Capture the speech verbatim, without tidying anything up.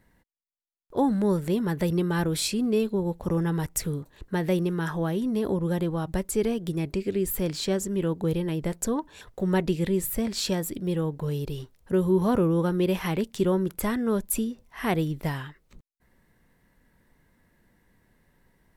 Ũmũthĩ mathaa-inĩ ma rũcinĩ gũgũkorwo na matu. Mathaa-inĩ ma hwaĩ-inĩ ũrugarĩ wambatĩre nginya digrii Celsius mĩrongo ĩrĩ na ithatũ kuma digrii Celsius mĩrongo ĩrĩ. Rũhuho rũrũgamire harĩ kilomita noti harĩ ithaa.